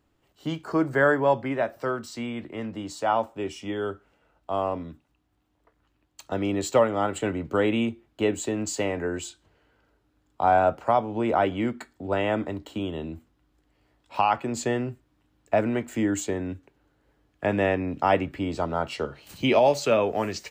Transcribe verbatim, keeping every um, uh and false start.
he could very well be that third seed in the South this year. Um, I mean, his starting lineup is going to be Brady, Gibson, Sanders, uh, probably Ayuk, Lamb, and Keenan, Hawkinson, Evan McPherson, and then I D Ps, I'm not sure. He also, on his